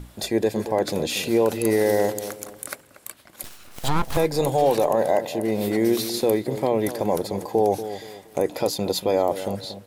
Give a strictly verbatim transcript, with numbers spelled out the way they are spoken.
two different parts in the shield here. Pegs and holes that aren't actually being used, so you can probably come up with some cool, like, custom display options.